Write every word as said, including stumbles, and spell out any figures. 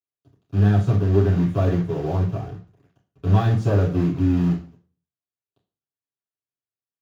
now something we're going to be fighting for a long time. The mindset of the, the